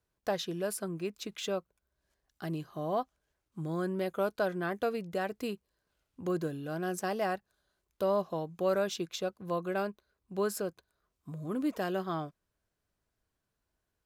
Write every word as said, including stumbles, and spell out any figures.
ताशिल्लो संगीत शिक्षक आनी हो मनमेकळो तरणाटो विद्यार्थी बदल्लो ना जाल्यार तो हो बरो शिक्षक वगडावन बसत म्हूण भितालों हांव.